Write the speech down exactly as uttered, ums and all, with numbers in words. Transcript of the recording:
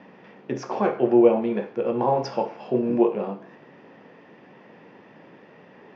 it's quite overwhelming leh the amount of homework ah